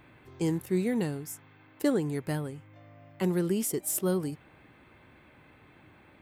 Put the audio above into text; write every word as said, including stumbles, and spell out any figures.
in through your nose, filling your belly, and release it slowly